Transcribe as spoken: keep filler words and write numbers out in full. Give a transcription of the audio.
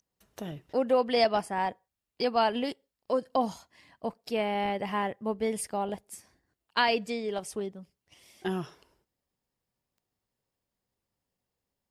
Typ. Och då blir jag bara så här, jag bara, och, oh, och eh, det här mobilskalet. Ideal of Sweden. Ja.